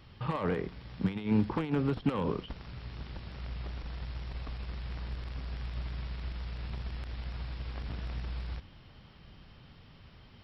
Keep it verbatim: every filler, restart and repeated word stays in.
Hari, meaning Queen of the Snows.